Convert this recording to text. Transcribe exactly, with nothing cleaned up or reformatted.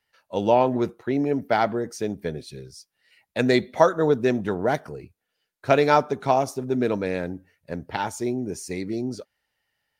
along with premium fabrics and finishes, and they partner with them directly, cutting out the cost of the middleman and passing the savings